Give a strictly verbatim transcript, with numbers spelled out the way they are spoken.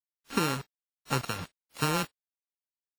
Hmm. Okay.